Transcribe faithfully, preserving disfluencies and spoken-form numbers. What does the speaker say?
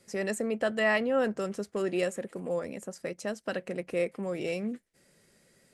en mitad de año, entonces podría ser como en esas fechas para que le quede como bien.